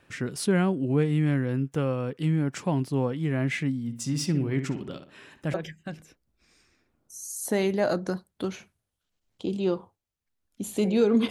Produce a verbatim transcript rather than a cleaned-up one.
是，虽然五位音乐人的音乐创作依然是以即兴为主的，但是 S'yle adı. Dur. Geliyor. Hissediyorum.